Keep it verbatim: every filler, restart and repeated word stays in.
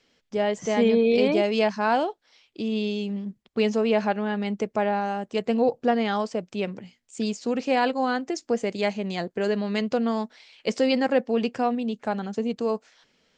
Ya este año eh, ya he Sí, viajado y pienso viajar nuevamente para, ya tengo planeado septiembre. Si surge algo antes, pues sería genial, pero de momento no. Estoy viendo República Dominicana, no sé si tú